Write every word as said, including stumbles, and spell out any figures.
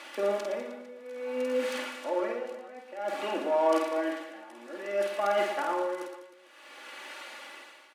Castle walls were surrounded by towers.